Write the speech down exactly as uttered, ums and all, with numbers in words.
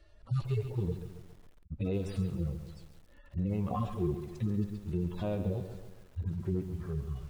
After Hood, Bay of Saint Louis, a name offered to the entire Gulf as a great improvement.